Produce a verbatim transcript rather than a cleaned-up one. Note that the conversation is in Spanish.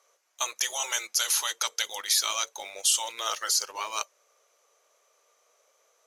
Antiguamente fue categorizada como zona reservada.